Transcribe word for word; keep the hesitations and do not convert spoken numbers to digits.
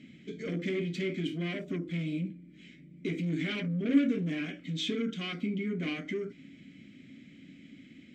okay to take as well for pain. If you have more than that, consider talking to your doctor.